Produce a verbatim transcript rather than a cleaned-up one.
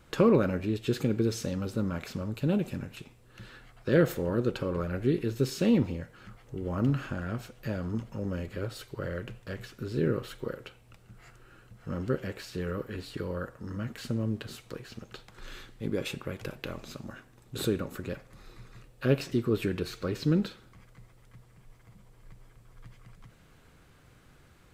total energy is just going to be the same as the maximum kinetic energy. Therefore, the total energy is the same here, one half m omega squared x zero squared. Remember, x zero is your maximum displacement. Maybe I should write that down somewhere, just so you don't forget. X equals your displacement.